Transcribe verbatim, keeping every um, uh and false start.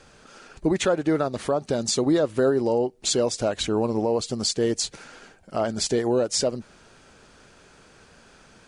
But we try to do it on the front end. So we have very low sales tax here, one of the lowest in the states. Uh, in the state, we're at seven.